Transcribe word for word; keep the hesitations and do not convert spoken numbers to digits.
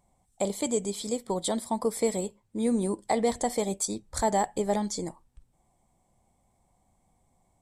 Elle fait des défilés pour Gianfranco Ferré, Miu Miu, Alberta Ferretti, Prada et Valentino.